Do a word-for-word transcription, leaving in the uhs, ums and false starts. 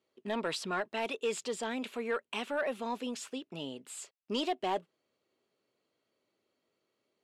Number Smart Bed is designed for your ever-evolving sleep needs. Need a bed